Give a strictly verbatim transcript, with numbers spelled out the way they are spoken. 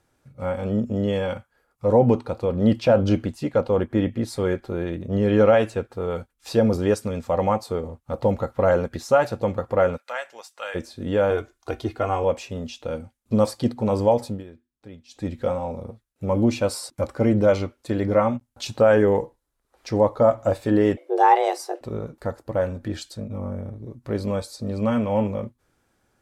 не робот, который, не чат джи пи ти, который переписывает, не рерайтит всем известную информацию о том, как правильно писать, о том, как правильно тайтлы ставить. Я таких каналов вообще не читаю. Навскидку назвал тебе три-четыре канала. Могу сейчас открыть даже Telegram. Читаю чувака Affiliate. Дареса. Как правильно пишется, произносится, не знаю, но он